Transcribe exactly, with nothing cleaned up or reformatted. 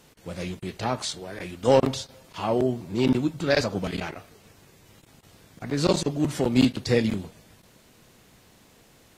whether you pay tax, whether you don't, how, nini, tunaweza kubaliana. But it's also good for me to tell you